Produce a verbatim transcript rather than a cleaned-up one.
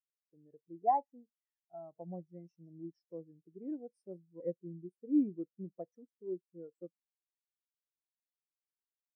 мероприятий, помочь женщинам лучше тоже интегрироваться в эту индустрию и вот, ну, почувствовать,